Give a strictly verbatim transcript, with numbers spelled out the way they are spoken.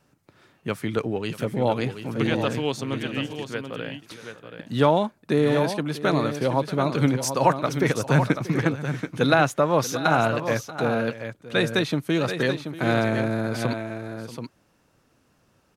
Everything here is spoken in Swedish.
Jag fyllde år i februari. Och berätta för oss som inte riktigt vet vad det är. Ja, det ska bli spännande för jag har tyvärr inte hunnit starta spelet än. Men The Last of Us är ett, ett PlayStation fyra-spel eh, som, som